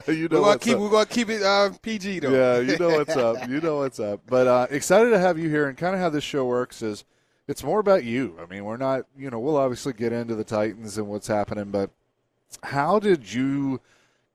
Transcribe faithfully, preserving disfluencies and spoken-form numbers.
You know we're gonna keep up. We're gonna keep it uh, P G though. Yeah, you know what's up. You know what's up. But uh, excited to have you here, and kind of how this show works is it's more about you. I mean, we're not. You know, we'll obviously get into the Titans and what's happening, but how did you